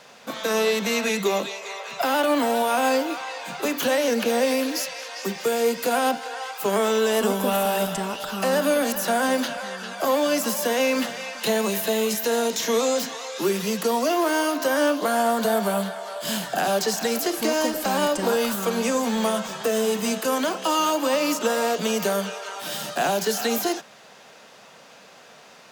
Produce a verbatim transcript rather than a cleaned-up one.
Baby, we go. I don't know why we playing games. We break up for a little while. Every time, always the same. Can we face the truth? We be going round and round and round. I just need to get away from you, my baby. Gonna always let me down. I just need to